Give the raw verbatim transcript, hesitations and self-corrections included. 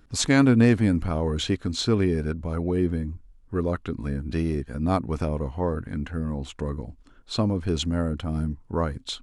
The Scandinavian powers he conciliated by waving, reluctantly indeed, and not without a hard internal struggle, some of his maritime rights.